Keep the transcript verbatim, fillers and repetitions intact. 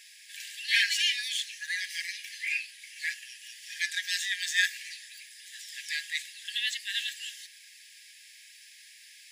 Terima kasih Mas ya. Hati-hati. Terima kasih banyak Mas Bro.